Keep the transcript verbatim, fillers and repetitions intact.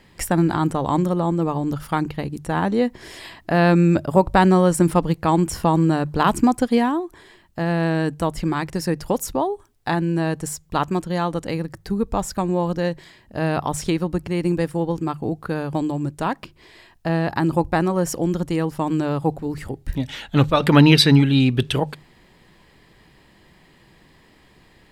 en een aantal andere landen, waaronder Frankrijk, Italië. Um, Rockpanel is een fabrikant van uh, plaatmateriaal uh, dat gemaakt is uit rotswol. En uh, het is plaatmateriaal dat eigenlijk toegepast kan worden uh, als gevelbekleding bijvoorbeeld, maar ook uh, rondom het dak. Uh, en Rockpanel is onderdeel van de uh, Rockwool Groep. Ja. En op welke manier zijn jullie betrokken?